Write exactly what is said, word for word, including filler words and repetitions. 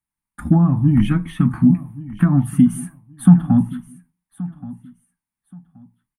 trois rue Jacques Chaput, quarante-six, cent trente,